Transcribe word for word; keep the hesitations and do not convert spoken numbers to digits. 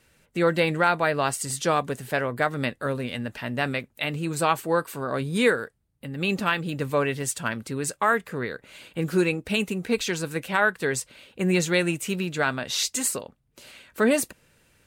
The ordained rabbi lost his job with the federal government early in the pandemic, and he was off work for a year. In the meantime, he devoted his time to his art career, including painting pictures of the characters in the Israeli T V drama Shtisel. For his